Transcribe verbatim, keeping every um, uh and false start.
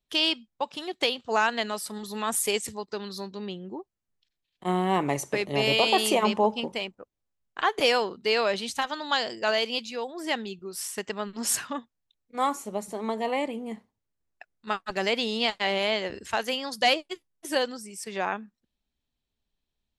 fiquei pouquinho tempo lá, né? Nós fomos uma sexta e voltamos um domingo. Ah, mas Foi já deu pra bem, passear um bem pouquinho pouco. tempo. Ah, deu, deu. A gente tava numa galerinha de onze amigos, pra você ter uma noção. Nossa, bastante uma galerinha. Uma galerinha, é. Fazem uns dez anos isso já.